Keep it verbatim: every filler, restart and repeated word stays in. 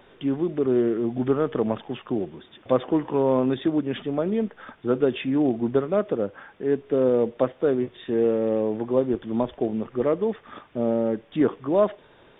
и выборы губернатора Московской области. Поскольку на сегодняшний момент задача его губернатора – это поставить во главе подмосковных городов тех глав,